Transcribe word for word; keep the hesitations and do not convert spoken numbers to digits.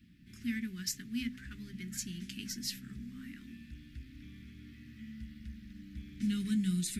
clear to us that we had probably been seeing cases for a while. No one knows for